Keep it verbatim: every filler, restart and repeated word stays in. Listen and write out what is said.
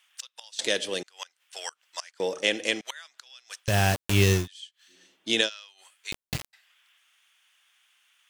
football scheduling going forward, Michael. And and where I'm going with that is, you know,